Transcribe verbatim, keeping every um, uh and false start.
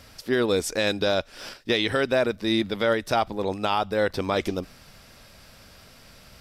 fearless. And, uh, yeah, you heard that at the, the very top, a little nod there to Mike and the